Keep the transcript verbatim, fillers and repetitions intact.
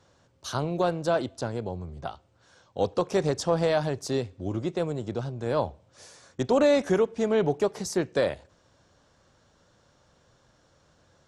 방관자 입장에 머뭅니다. 어떻게 대처해야 할지 모르기 때문이기도 한데요. 이 또래의 괴롭힘을 목격했을 때